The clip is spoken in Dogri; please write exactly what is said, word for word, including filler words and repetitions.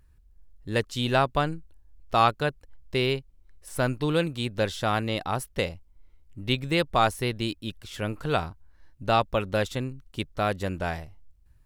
लचीलापन, ताकत ते संतुलन गी दर्शाने आस्तै डिगदे पासे दी इक श्रृंखला दा प्रदर्शन कीता जंदा ऐ।